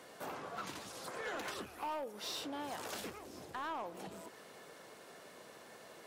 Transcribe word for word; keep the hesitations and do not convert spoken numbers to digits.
Oh, snap. Ow.